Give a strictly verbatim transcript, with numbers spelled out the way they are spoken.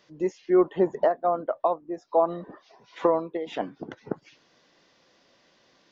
dispute his account of this confrontation.